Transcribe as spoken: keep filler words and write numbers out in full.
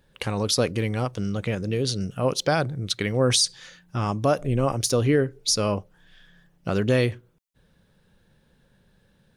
kind of looks like getting up and looking at the news and, oh, it's bad and it's getting worse. Um, but, you know, I'm still here. So another day.